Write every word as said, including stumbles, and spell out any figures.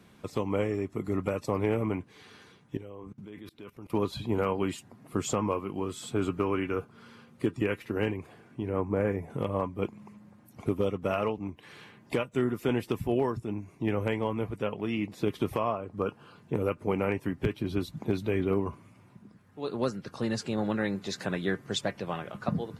So May, they put good bats on him, and you know the biggest difference was, you know, at least for some of it, was his ability to get the extra inning. You know, May, um, but Pivetta battled and got through to finish the fourth, and you know hang on there with that lead, six to five. But you know at that point, ninety-three pitches, his his day's over. Well, it wasn't the cleanest game. I'm wondering just kind of your perspective on a, a couple of the